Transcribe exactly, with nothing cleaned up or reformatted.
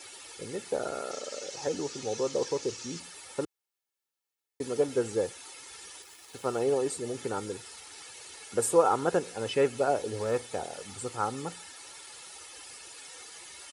ان انت حلو في الموضوع ده وشاطر فيه، خلي المجال ده ازاي، شوف انا ايه ناقصني ممكن اعمله. بس هو عامه انا شايف بقى الهوايات ك- بصفه عامه